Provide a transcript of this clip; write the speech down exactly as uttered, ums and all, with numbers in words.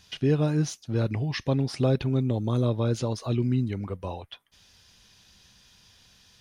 schwerer ist, werden Hochspannungsleitungen normalerweise aus Aluminium gebaut.